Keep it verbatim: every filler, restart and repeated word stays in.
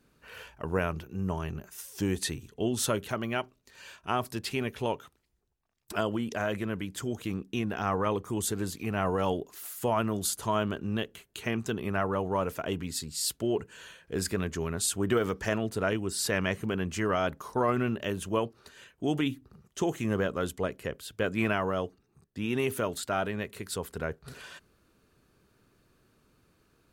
around nine thirty. Also coming up after ten o'clock, Uh, we are going to be talking N R L. Of course, it is N R L finals time. Nick Campton, N R L writer for A B C Sport, is going to join us. We do have a panel today with Sam Ackerman and Gerard Cronin as well. We'll be talking about those Black Caps, about the N R L, the N F L starting. That kicks off today.